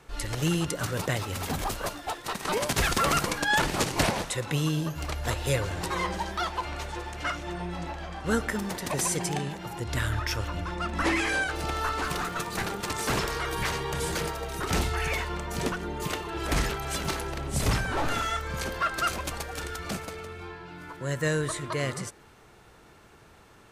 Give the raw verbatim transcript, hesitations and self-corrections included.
To lead a rebellion. To be a hero. Welcome to the city of the downtrodden. Where those who dare to